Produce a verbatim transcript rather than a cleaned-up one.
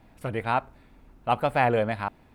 สวัสดีครับรับกาแฟเลยไหมครับ